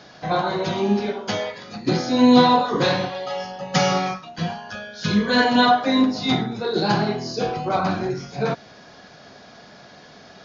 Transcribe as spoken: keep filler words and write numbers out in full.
Crying, you're missing all the rest. She ran up into the light, surprised her.